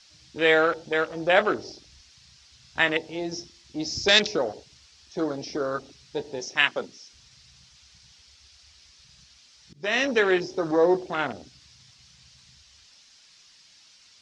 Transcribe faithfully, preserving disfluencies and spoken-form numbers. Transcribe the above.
their, their endeavors. And it is essential to ensure that this happens. Then there is the road planner.